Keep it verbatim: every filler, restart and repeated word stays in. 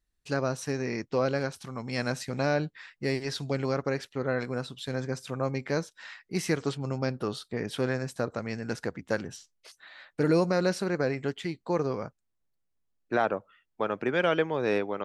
la base de toda la gastronomía nacional y ahí es un buen lugar para explorar algunas opciones gastronómicas y ciertos monumentos que suelen estar también en las capitales. Pero luego me hablas sobre Bariloche y Córdoba. Claro. Bueno, primero hablemos de Buenos